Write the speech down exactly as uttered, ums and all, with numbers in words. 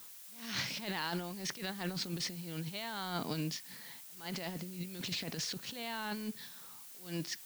ja, keine Ahnung, es geht dann halt noch so ein bisschen hin und her und er meinte, er hatte nie die Möglichkeit, das zu klären und